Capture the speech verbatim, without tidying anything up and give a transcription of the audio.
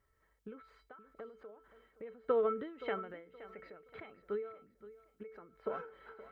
lusta eller så. Men jag förstår om du känner dig sexuellt kränkt och jag liksom så.